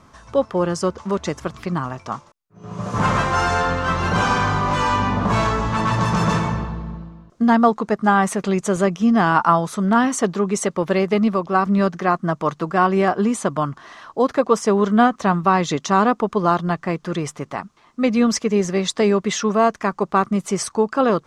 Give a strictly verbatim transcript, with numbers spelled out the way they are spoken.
po porazot во четвртфиналето. Најмалку петнаесет лица загинаа, а осумнаесет други се повредени во главниот град на Португалија, Лисабон, откако се урна трамвај жичара популарна кај туристите. Медиумските извештаи опишуваат како патници скокале од